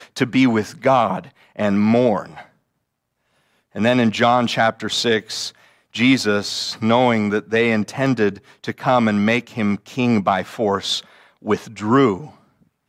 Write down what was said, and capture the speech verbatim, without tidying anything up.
to be with God and mourn. And then in John chapter six, Jesus, knowing that they intended to come and make him king by force, withdrew